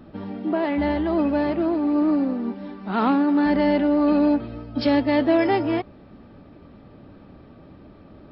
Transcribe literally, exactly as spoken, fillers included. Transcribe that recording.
ಬಳಲುವರು ಪಾಮರರು ಜಗದೊಳಗೆ